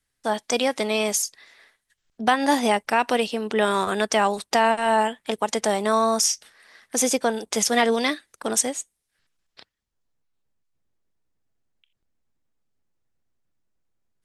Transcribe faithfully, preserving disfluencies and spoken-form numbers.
Soda Stereo tenés bandas de acá, por ejemplo, No te va a gustar, El Cuarteto de Nos. No sé si con- te suena alguna, ¿conoces?